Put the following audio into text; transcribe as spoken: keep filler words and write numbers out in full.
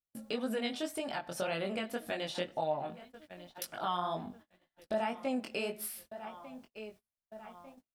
it was an interesting episode. I didn't get to finish it all. Um, but I think it's, but I think it's, but I think